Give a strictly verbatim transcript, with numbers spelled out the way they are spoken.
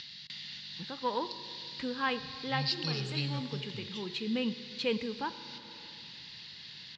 với khắc gỗ. Thứ hai là trưng bày danh ngôn của Chủ tịch Hồ Chí Minh trên thư pháp